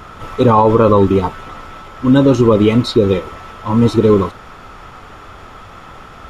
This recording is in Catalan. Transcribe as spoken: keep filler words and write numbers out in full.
Era obra del diable, una desobediència a Déu, el més greu dels mals.